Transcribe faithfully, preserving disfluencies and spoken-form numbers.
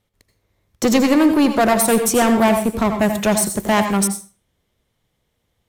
Dydw i ddim yn gwybod os wyt ti am werthu popeth dros y bythefnos.